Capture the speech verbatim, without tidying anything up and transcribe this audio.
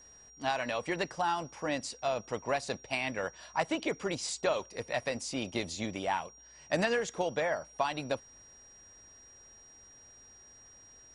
I don't know. If you're the clown prince of progressive pander, I think you're pretty stoked if F N C gives you the out. And then there's Colbert finding the